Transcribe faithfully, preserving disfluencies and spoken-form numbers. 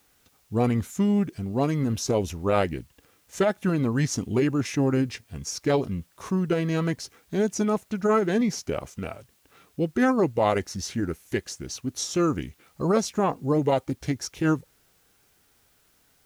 running food and running themselves ragged. Factor in the recent labor shortage and skeleton crew dynamics, and it's enough to drive any staff mad. Well, Bear Robotics is here to fix this with Servy, a restaurant robot that takes care of